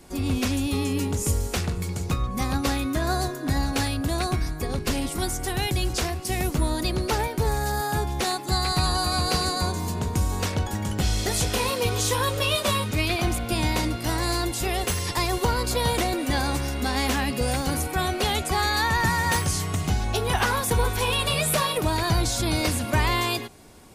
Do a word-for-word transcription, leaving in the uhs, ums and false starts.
Now I know, now I know, the page was turning, chapter one in my book of love. Then she came and showed me that dreams can come true. I want you to know my heart glows from your touch. In your arms, I will paint inside washes right.